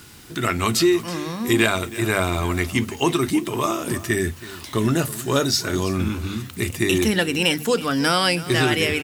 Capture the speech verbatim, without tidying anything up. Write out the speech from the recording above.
Pero anoche uh-huh. era, era un equipo, otro equipo, ¿va? Este, con una fuerza, con... Uh-huh. este, es que es lo que tiene el fútbol, ¿no? Es la variabilidad.